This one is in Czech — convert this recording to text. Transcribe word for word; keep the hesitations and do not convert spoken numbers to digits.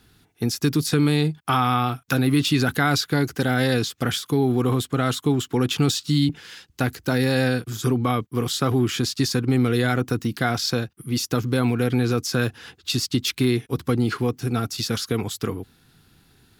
institucemi a ta největší zakázka, která je s pražskou vodohospodářskou společností, tak ta je zhruba v rozsahu šest sedm miliard a týká se výstavby a modernizace čističky odpadních vod na Císařském ostrovu.